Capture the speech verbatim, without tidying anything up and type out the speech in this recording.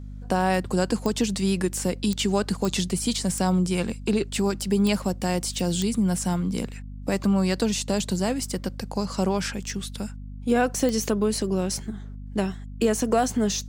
куда ты хочешь двигаться и чего ты хочешь достичь на самом деле, или чего тебе не хватает сейчас в жизни на самом деле. Поэтому я тоже считаю, что зависть — это такое хорошее чувство. Я, кстати, с тобой согласна. Да, я согласна, что